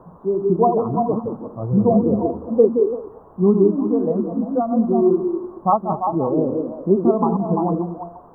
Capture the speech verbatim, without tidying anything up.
기부하지 않는 거죠. 이동돼요. 근데 요 뇌시계 렌티스라는 그 과학 잡지에 데이터를 많이 제공해요.